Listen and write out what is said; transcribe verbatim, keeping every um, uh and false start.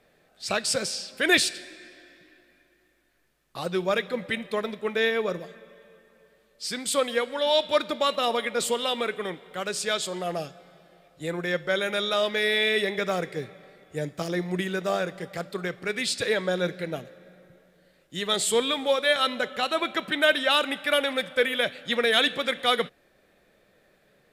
Success finished. அது வரைக்கும் பின் தொடர்ந்து கொண்டே வருவான். சிம்சோன் எவ்வளவு பொறுத்து பார்த்தா அவகிட்ட சொல்லாம இருக்கணும். கடைசியா சொன்னானா, என்னுடைய பலன் எல்லாமே எங்க தான் இருக்கு, என் தலைமுடியில தான் இருக்கு, கர்த்தருடைய பிரதிஷ்டை என் மேல இருக்குன்னா. இவன் சொல்லும் போதே அந்த கதவுக்கு பின்னாடி யார் நிக்கிறான்னு இவனுக்கு தெரியல. இவனை அழிப்பதற்காக